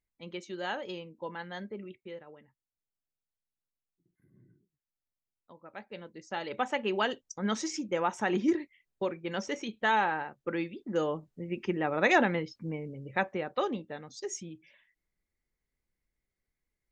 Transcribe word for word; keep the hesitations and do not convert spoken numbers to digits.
¿En qué ciudad? En Comandante Luis Piedrabuena. O capaz que no te sale. Pasa que igual, no sé si te va a salir, porque no sé si está prohibido. Es que la verdad que ahora me, me, me dejaste atónita, no sé si...